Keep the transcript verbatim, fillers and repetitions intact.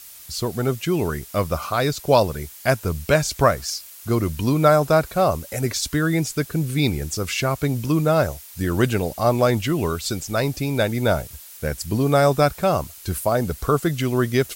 Assortment of jewelry of the highest quality at the best price. Go to Blue Nile dot com and experience the convenience of shopping Blue Nile, the original online jeweler since nineteen ninety-nine. That's Blue Nile dot com to find the perfect jewelry gift